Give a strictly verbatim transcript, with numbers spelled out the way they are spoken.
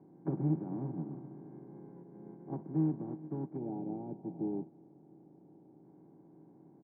कभी राम अपने भक्तों के आराध्य देव